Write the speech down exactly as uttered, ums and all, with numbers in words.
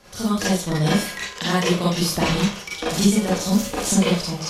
quatre-vingt-treize virgule neuf, Radio Campus Paris, dix-sept heures trente, cinq heures trente.